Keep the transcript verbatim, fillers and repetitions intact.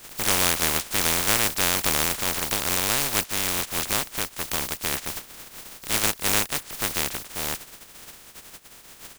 Elijah was feeling very damp and uncomfortable, and the language he used was not fit for publication, even in an expurgated form.